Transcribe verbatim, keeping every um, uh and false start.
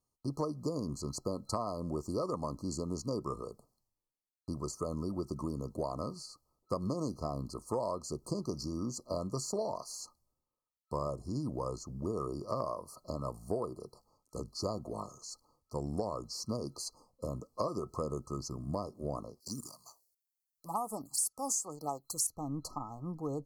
He played games and spent time with the other monkeys in his neighborhood. He was friendly with the green iguanas, the many kinds of frogs, the kinkajous, and the sloths. But he was wary of and avoided the jaguars, the large snakes, and other predators who might want to eat him. Marvin especially liked to spend time with